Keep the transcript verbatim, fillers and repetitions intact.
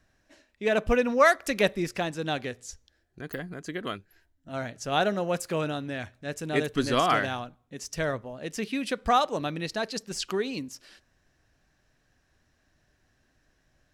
You got to put in work to get these kinds of nuggets. Okay, that's a good one. All right, so I don't know what's going on there. That's another it's thing bizarre. that stood out. It's terrible. It's a huge problem. I mean, it's not just the screens.